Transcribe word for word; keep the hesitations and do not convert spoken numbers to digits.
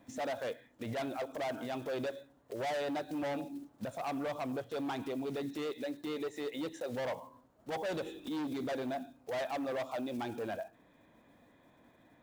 saraxe di jàng alquran yaa ngi koy def waaye nag moom dafa am loo xam daf cee manqué muy dañ cee dañ cee laissé yëg sa borom boo koy def yiw gi bari na waaye am na loo xam ni manqué na la